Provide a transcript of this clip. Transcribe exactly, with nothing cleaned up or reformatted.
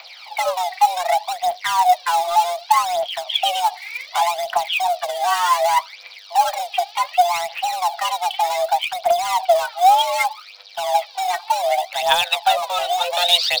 invirtiendo recursos al aumentar el subsidio a la educación privada. Bullrich está financiando cargos en la educación privada que los niños en la escuela pública. Ah, no puedo formalizar.